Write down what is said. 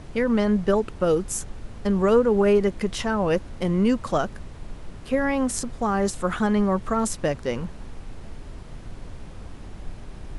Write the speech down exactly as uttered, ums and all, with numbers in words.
Here men built boats and rowed away to Keechawik and Nukluk, carrying supplies for hunting or prospecting.